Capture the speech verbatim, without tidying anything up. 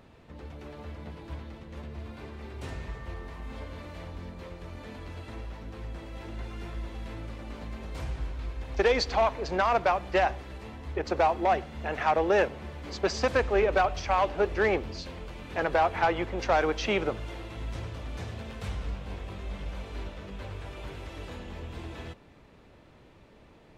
Today's talk is not about death. It's about life and how to live, specifically about childhood dreams and about how you can try to achieve them.